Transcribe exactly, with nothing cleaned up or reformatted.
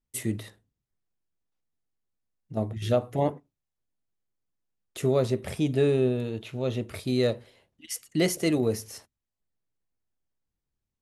Sud. Donc, Japon, tu vois, j'ai pris deux, tu vois, j'ai pris euh, l'Est l'Est et l'Ouest.